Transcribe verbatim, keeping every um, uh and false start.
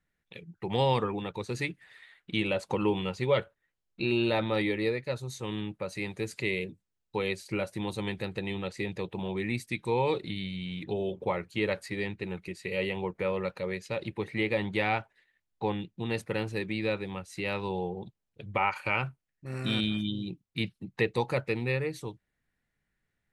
eh, tumor o alguna cosa así, y las columnas igual. La mayoría de casos son pacientes que, pues, lastimosamente han tenido un accidente automovilístico y o cualquier accidente en el que se hayan golpeado la cabeza y pues llegan ya con una esperanza de vida demasiado baja Mm, y, y te toca atender eso.